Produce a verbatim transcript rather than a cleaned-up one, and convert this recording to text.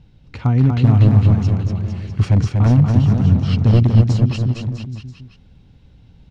Keine klare Anweisung. Du fängst an, dich in einen ständigen Zustand.